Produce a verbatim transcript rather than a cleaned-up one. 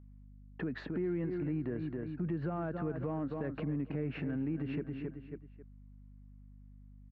to experienced leaders who desire to advance their communication and leadership